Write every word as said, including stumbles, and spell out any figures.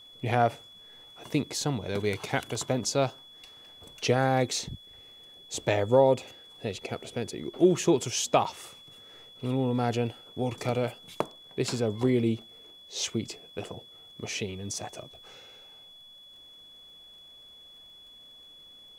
You have, I think somewhere there'll be a cap dispenser, jags, spare rod, there's your cap dispenser, you've got all sorts of stuff. You can all imagine, woodcutter. This is a really sweet little machine and setup.